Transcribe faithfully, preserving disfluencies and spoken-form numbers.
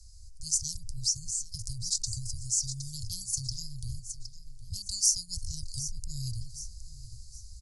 These latter persons, if they wish to go through the ceremony in its entirety, may do so without impropriety.